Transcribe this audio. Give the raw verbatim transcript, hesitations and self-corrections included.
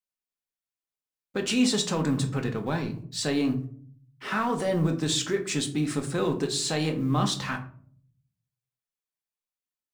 But Jesus told him to put it away, saying, "How then would the scriptures be fulfilled that say it must happen?"